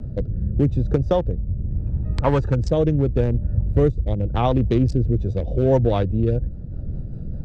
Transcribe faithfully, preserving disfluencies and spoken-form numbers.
which is consulting. I was consulting with them first on an hourly basis, which is a horrible idea.